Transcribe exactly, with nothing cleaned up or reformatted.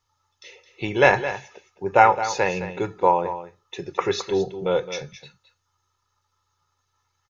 He left without saying goodbye to the crystal merchant.